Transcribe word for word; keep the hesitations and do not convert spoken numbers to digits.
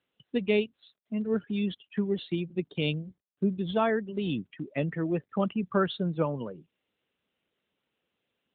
the gates and refused to receive the king, who desired leave to enter with twenty persons only.